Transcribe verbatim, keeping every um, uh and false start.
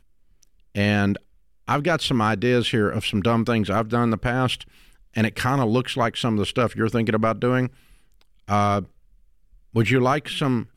And I've got some ideas here of some dumb things I've done in the past, and it kind of looks like some of the stuff you're thinking about doing. Uh, would you like some